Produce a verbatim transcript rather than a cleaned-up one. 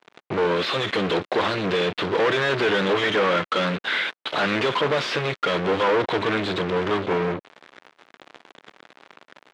뭐 선입견도 없고 한데 또 어린애들은 오히려 약간 안 겪어봤으니까 뭐가 옳고 그른지도 모르고